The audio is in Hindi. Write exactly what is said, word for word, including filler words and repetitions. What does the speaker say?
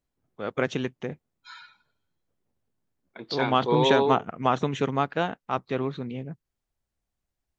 प्रचलित थे। तो अच्छा तो मासूम शर्मा, मासूम शर्मा का आप जरूर सुनिएगा।